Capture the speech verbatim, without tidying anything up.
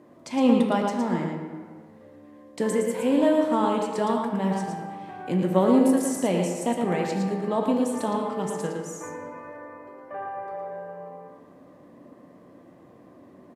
tamed by time? Does its halo hide dark matter in the volumes of space separating the globular star clusters?